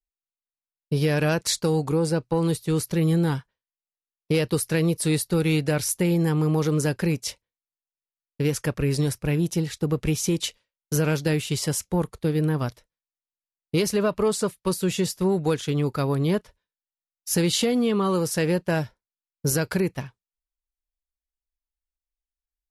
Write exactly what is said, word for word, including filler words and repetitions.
Я рад, что угроза полностью устранена, и эту страницу истории Дарстейна мы можем закрыть», — веско произнес правитель, чтобы пресечь зарождающийся спор, кто виноват. «Если вопросов по существу больше ни у кого нет, совещание Малого Совета закрыто».